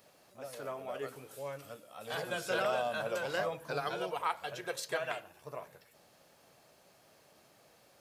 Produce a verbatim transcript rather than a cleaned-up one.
السلام عليكم اخوان. اهلا وسهلا. هلا هلا هلا ابو حق، اجيب لك سكر. لا لا خذ راحتك.